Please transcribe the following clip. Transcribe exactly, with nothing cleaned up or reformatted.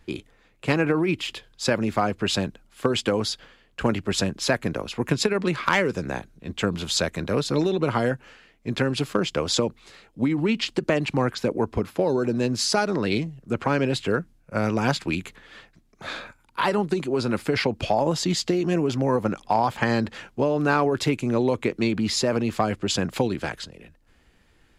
Canada reached seventy-five percent first dose, twenty percent second dose. We're considerably higher than that in terms of second dose and a little bit higher in terms of first dose. So we reached the benchmarks that were put forward, and then suddenly the Prime Minister uh, last week, I don't think it was an official policy statement. It was more of an offhand, well, now we're taking a look at maybe seventy-five percent fully vaccinated.